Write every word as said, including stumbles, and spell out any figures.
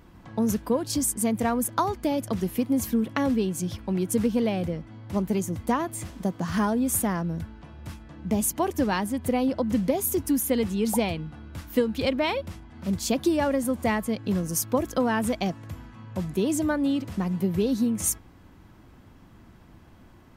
Onze coaches zijn trouwens altijd op de fitnessvloer aanwezig om je te begeleiden. Want het resultaat, dat behaal je samen. Bij Sportoase train je op de beste toestellen die er zijn. Filmpje erbij en check je jouw resultaten in onze Sportoase app. Op deze manier maakt beweging